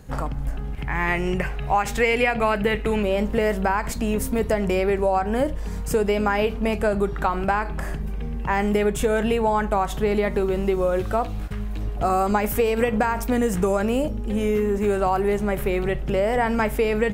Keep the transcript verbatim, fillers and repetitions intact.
Cup. And Australia got their two main players back, Steve Smith and David Warner, so they might make a good comeback, and they would surely want Australia to win the World Cup. Uh, my favorite batsman is Dhoni. He, he was always my favorite player, and my favorite